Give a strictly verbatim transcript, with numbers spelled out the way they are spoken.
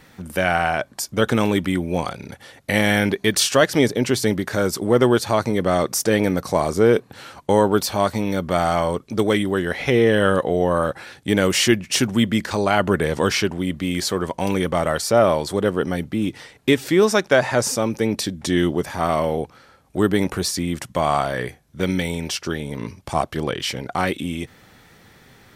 that there can only be one. And it strikes me as interesting because whether we're talking about staying in the closet or we're talking about the way you wear your hair or, you know, should should we be collaborative or should we be sort of only about ourselves, whatever it might be, it feels like that has something to do with how we're being perceived by the mainstream population, that is,